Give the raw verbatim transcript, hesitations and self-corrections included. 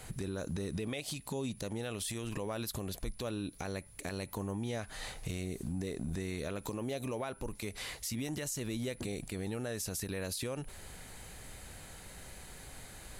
de, la, de, de México y también a los C E Os globales con respecto al, a, la, a la economía eh, de, de a la economía global, porque si bien ya se veía que, que venía una desaceleración,